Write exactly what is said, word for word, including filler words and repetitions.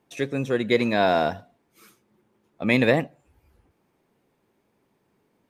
Strickland's already getting a, a main event.